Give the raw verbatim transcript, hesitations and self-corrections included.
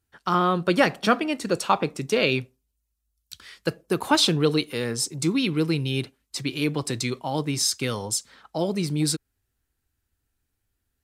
Um, but yeah, jumping into the topic today, the, the question really is, do we really need to be able to do all these skills, all these music